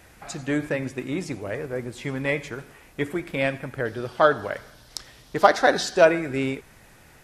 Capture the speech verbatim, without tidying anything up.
to do things the easy way. I think it's human nature, if we can, compared to the hard way. If I try to study the